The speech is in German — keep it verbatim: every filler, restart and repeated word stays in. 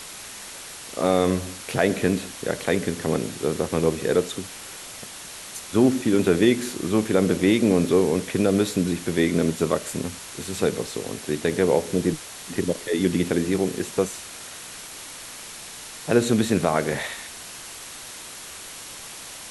Ähm, Kleinkind, ja, Kleinkind kann man, da sagt man, glaube ich, eher dazu. So viel unterwegs, so viel am Bewegen und so. Und Kinder müssen sich bewegen, damit sie wachsen. Ne? Das ist einfach so. Und ich denke aber auch mit dem Thema K I und Digitalisierung ist das alles so ein bisschen vage.